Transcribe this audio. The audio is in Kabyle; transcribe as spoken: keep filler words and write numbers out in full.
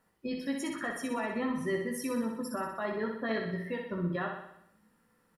Yeṭṭef-itt-id Qasi Waɛli, zdat-s yiwen ufus ɣef wayeḍ, tayeḍ deffir temgerḍt.